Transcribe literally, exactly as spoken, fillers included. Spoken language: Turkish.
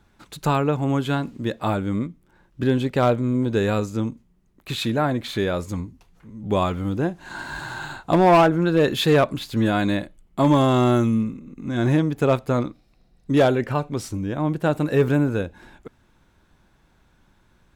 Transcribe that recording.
Tutarlı, homojen bir albüm. Bir önceki albümümü de yazdığım kişiyle aynı kişiye yazdım bu albümü de. Ama o albümde de şey yapmıştım yani, aman yani hem bir taraftan bir yerleri kalkmasın diye ama bir taraftan evrene de